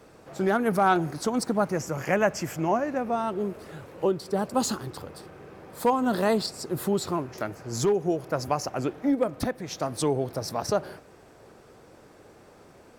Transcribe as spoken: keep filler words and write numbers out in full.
So, wir haben den Wagen zu uns gebracht, der ist doch relativ neu, der Wagen, und der hat Wassereintritt. Vorne rechts im Fußraum stand so hoch das Wasser, also über dem Teppich stand so hoch das Wasser.